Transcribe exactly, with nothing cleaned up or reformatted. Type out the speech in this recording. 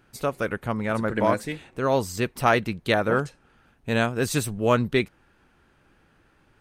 stuff that are coming out Is of my box. Messy? They're all zip tied together. What? You know, it's just one big